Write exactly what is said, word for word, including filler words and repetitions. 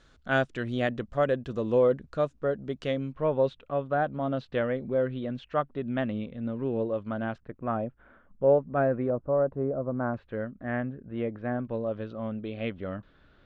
After he had departed to the Lord, Cuthbert became provost of that monastery, where he instructed many in the rule of monastic life, both by the authority of a master and the example of his own behavior.